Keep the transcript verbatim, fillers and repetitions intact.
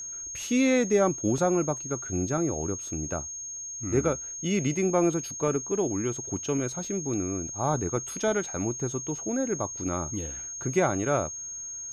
피해에 대한 보상을 받기가 굉장히 어렵습니다. 음. 내가 이 리딩방에서 주가를 끌어올려서 고점에 사신 분은 아 내가 투자를 잘못해서 또 손해를 봤구나. 예. 그게 아니라